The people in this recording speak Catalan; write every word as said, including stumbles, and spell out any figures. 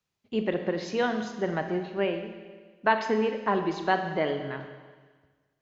I per pressions del mateix rei va accedir al bisbat d'Elna.